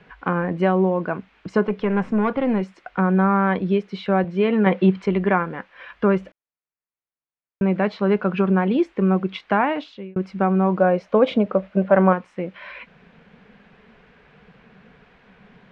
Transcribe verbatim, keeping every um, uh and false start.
а, диалога. Все-таки насмотренность, она есть еще отдельно и в Телеграме. То есть да, человек как журналист, ты много читаешь, и у тебя много источников информации.